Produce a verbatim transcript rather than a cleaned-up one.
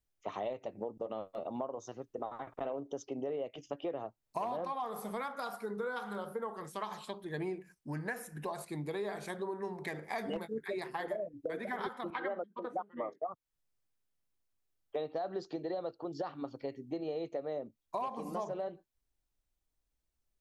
في حياتك برضه. انا مره سافرت معاك انا وانت اسكندريه، اكيد فاكرها. اه تمام. طبعا السفريه بتاع اسكندريه احنا لفينا، وكان صراحه الشط جميل، والناس بتوع اسكندريه اشهد لهم انهم كان اجمل من اي حاجه، فدي كان اكتر حاجه بتفضل السفريه. كانت قبل اسكندريه ما تكون زحمه، فكانت الدنيا ايه تمام. اه لكن بالظبط. مثلا